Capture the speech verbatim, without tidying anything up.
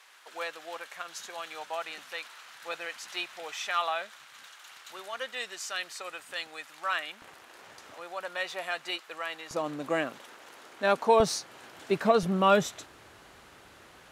where the water comes to on your body and think whether it's deep or shallow. We want to do the same sort of thing with rain. We want to measure how deep the rain is on the ground. Now, of course, because most